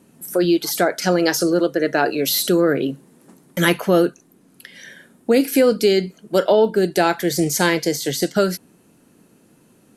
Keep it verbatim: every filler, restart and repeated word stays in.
for you to start telling us a little bit about your story. And I quote, "Wakefield did what all good doctors and scientists are supposed to.